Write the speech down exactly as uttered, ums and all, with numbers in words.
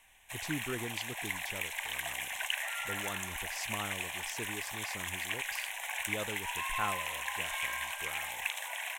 The two brigands looked at each other for a moment, the one with a smile of lasciviousness on his lips, the other with the pallor of death on his brow.